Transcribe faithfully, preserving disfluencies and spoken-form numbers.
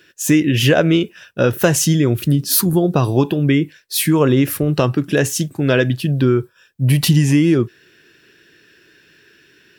C'est jamais euh, facile et on finit souvent par retomber sur les fontes un peu classiques qu'on a l'habitude de d'utiliser.